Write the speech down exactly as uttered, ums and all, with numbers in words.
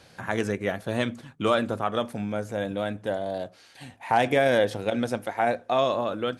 حاجه زي كده يعني، فاهم؟ اللي هو انت تعرفهم مثلا، اللي هو انت حاجه شغال مثلا في حاجه، اه اه اللي هو انت